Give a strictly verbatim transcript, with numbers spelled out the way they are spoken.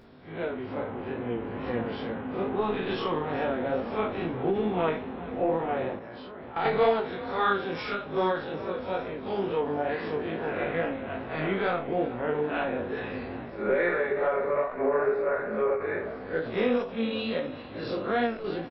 You gotta be fucking kidding me with the camera, sir. Look, look at this over my head. I got a fucking boom mic over my head. I go into cars and shut doors and put fucking cones over my head so people can hear me. And you got a boom right over my head. Today they got enough more respect to the There's Gandolfini and there's some grand...